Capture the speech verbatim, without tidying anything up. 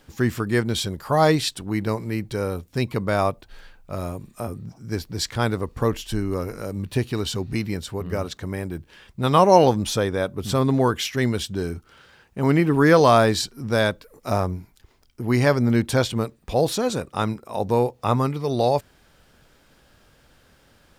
free forgiveness in Christ. We don't need to think about uh, uh, this this kind of approach to uh, uh, meticulous obedience, what mm. God has commanded. Now, not all of them say that, but mm. some of the more extremists do. And we need to realize that um, we have in the New Testament, Paul says it, I'm although I'm under the law,